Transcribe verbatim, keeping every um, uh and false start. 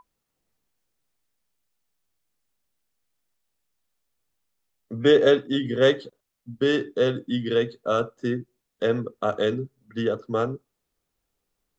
B L Y, B L Y A T M A N, Bliatman.